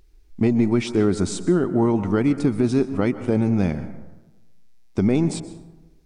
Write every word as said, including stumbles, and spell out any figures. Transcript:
Made me wish there is a spirit world ready to visit right then and there. The main